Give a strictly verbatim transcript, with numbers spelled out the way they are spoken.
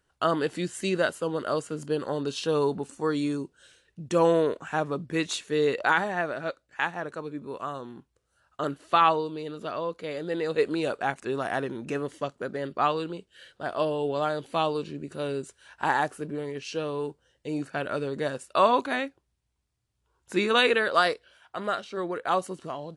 Um, if you see that someone else has been on the show before you, don't have a bitch fit. I have I had a couple of people um unfollow me, and it's like, oh, okay, and then they'll hit me up after, like, I didn't give a fuck that they unfollowed me. Like, oh, well, I unfollowed you because I asked to be on your show and you've had other guests. Oh, okay. See you later. Like, I'm not sure what else was. Oh,